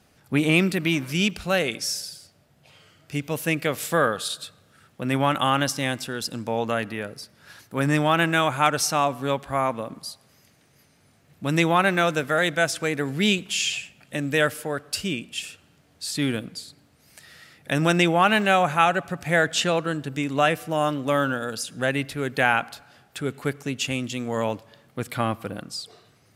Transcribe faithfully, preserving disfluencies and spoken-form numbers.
We aim to be the place people think of first when they want honest answers and bold ideas, when they want to know how to solve real problems, when they want to know the very best way to reach and therefore teach students, and when they want to know how to prepare children to be lifelong learners ready to adapt to a quickly changing world with confidence.